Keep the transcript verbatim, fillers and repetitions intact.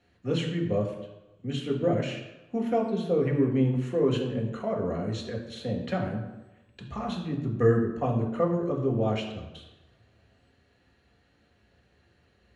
Thus rebuffed, Mister Brush, who felt as though he were being frozen and cauterized at the same time, deposited the bird upon the cover of the washtubs.